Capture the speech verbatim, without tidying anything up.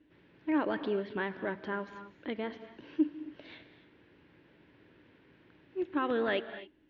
I got lucky with my reptiles, I guess. It's probably like